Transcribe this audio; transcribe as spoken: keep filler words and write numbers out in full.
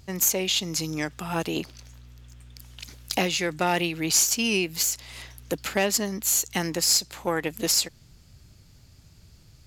sensations in your body as your body receives the presence and the support of the circle.